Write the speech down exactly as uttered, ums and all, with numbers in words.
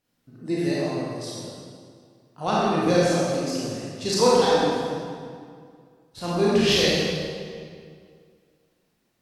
Leave her out of this one. I want to reveal some things to her. She's got time. So I'm going to share.